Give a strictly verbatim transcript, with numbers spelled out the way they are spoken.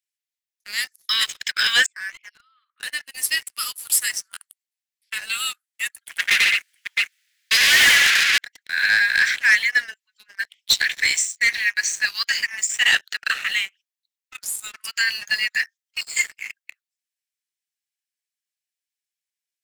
تمام؟ آه، فبتبقى واسعة حلو. أنا بالنسبة لي بتبقى over size بقى، فاللي هو بجد بتبقى بتبقى أحلى علينا من هدومنا، مش عارفة ايه السر، بس واضح إن السرقة بتبقى حلال. بالضبط، هو ده اللي ده